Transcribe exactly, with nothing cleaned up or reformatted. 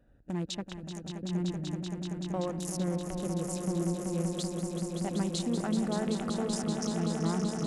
Then I checked my memory, all observed in its human ears, that my too unguarded closeness might run